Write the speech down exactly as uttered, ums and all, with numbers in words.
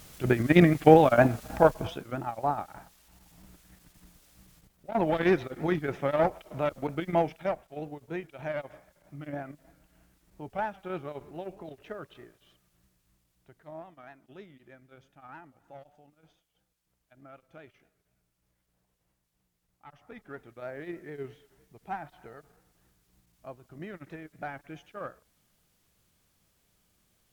to be meaningful and purposive in our life. One of the ways that we have felt that would be most helpful would be to have men who are pastors of local churches to come and lead in this time of thoughtfulness and meditation. Our speaker today is the pastor of the Community Baptist Church.